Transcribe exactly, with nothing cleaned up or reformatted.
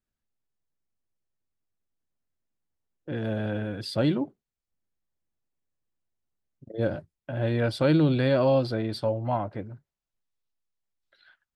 آه سايلو. هي هي سايلو اللي هي اه زي صومعة كده.